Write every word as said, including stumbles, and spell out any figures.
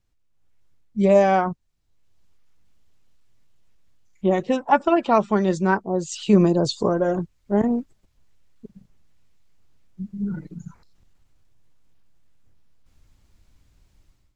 Yeah. Yeah, because I feel like California is not as humid as Florida, right?